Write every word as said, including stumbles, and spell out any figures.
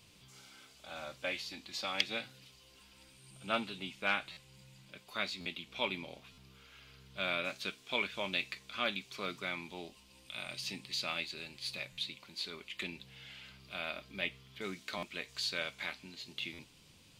uh, bass synthesizer, and underneath that a Quasi-MIDI polymorph. Uh, that's a polyphonic, highly programmable uh, synthesizer and step sequencer which can uh, make very complex uh, patterns and tune